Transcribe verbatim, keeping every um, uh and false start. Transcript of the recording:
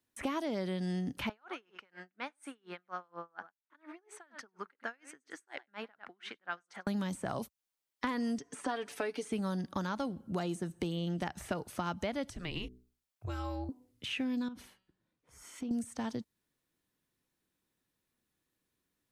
scattered and chaotic and messy and blah, blah, blah. And I really started to look at those as just like made up bullshit that I was telling myself, and started focusing on, on other ways of being that felt far better to me. Well, sure enough, things started